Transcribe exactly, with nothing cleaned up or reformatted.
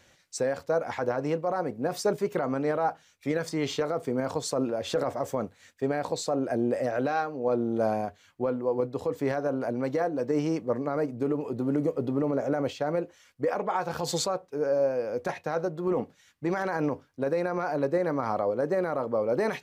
سيختار أحد هذه البرامج. نفس الفكرة، من يرى في نفسه الشغف فيما يخص الشغف عفوا فيما يخص الإعلام والدخول في هذا المجال، لديه برنامج دبلوم الإعلام الشامل بأربعة تخصصات تحت هذا الدبلوم، بمعنى أنه لدينا لدينا مهارة ولدينا رغبة ولدينا